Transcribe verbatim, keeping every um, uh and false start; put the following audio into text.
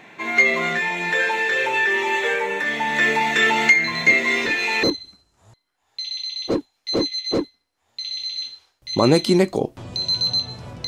招き猫。